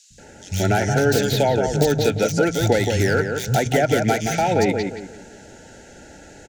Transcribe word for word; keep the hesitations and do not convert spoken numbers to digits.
When I heard and saw reports of the earthquake here, I gathered my colleagues